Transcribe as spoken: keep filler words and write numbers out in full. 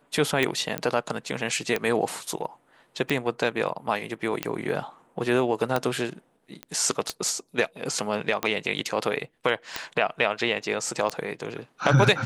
就算有钱，但他可能精神世界没有我富足，这并不代表马云就比我优越啊。我觉得我跟他都是四个四两什么两个眼睛一条腿，不是两两只眼睛四条腿都是。哎，不对，